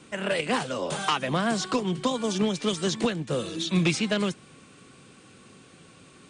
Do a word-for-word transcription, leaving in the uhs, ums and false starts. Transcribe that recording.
Regalo. Además, con todos nuestros descuentos. Visita nuestra...